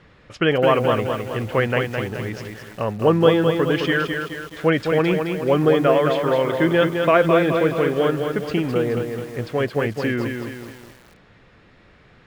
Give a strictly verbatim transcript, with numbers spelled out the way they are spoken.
spending a lot of money in twenty nineteen at least. Um, one million dollars for this year. twenty twenty, one million dollars for Ronald Acuna. five million dollars in twenty twenty-one, fifteen million dollars in twenty twenty-two.